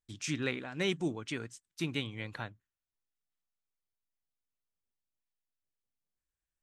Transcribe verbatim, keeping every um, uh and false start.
喜剧类啦，那一部我就有进电影院看。